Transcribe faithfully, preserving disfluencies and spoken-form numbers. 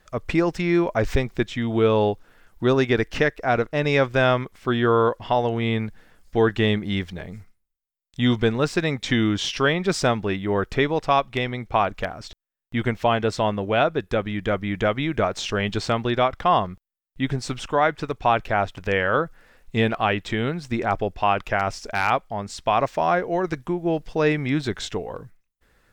appeal to you. I think that you will really get a kick out of any of them for your Halloween board game evening. You've been listening to Strange Assembly, your tabletop gaming podcast. You can find us on the web at w w w dot strange assembly dot com. You can subscribe to the podcast there in iTunes, the Apple Podcasts app, on Spotify, or the Google Play Music Store.